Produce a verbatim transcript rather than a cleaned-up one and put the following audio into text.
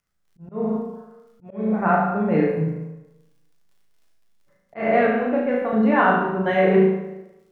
No, muito rápido mesmo. É, é muita questão de hábito, né?